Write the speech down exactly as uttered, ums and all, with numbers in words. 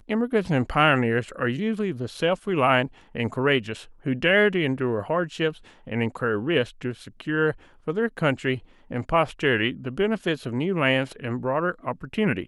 Immigrants and pioneers are usually the self-reliant and courageous who dare to endure hardships and incur risk to secure for their country and posterity the benefits of new lands and broader opportunity.